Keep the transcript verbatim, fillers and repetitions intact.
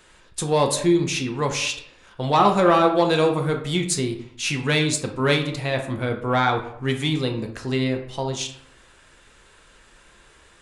towards whom she rushed, and while her eye wandered over her beauty, she raised the braided hair from her brow, revealing the clear, polished